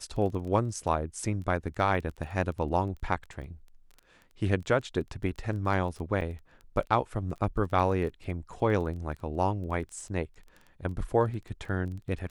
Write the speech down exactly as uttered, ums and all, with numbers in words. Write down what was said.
told of one slide seen by the guide at the head of a long pack train. He had judged it to be ten miles away, but out from the upper valley it came coiling like a long white snake, and before he could turn it had